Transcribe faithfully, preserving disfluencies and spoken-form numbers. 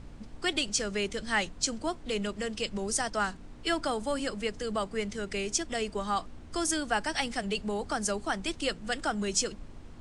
quyết định trở về Thượng Hải, Trung Quốc để nộp đơn kiện bố ra tòa, yêu cầu vô hiệu việc từ bỏ quyền thừa kế trước đây của họ. Cô Dư và các anh khẳng định bố còn giấu khoản tiết kiệm vẫn còn mười triệu.